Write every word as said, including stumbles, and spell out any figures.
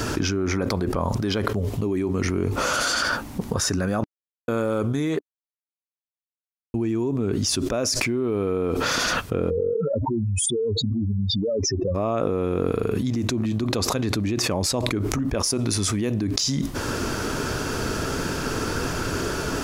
Je, je l'attendais pas. Hein. Déjà que bon, No Way Home, je... bon, c'est de la merde. Euh, mais No Way Home, il se passe que euh, euh, à cause du sort qui brise le multivers, et cetera. Euh, il est obligé, Doctor Strange est obligé de faire en sorte que plus personne ne se souvienne de qui